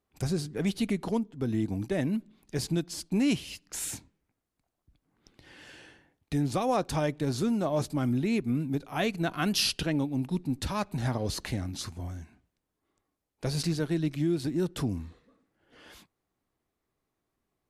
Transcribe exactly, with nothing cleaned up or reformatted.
Das ist eine wichtige Grundüberlegung, denn es nützt nichts, den Sauerteig der Sünde aus meinem Leben mit eigener Anstrengung und guten Taten herauskehren zu wollen. Das ist dieser religiöse Irrtum.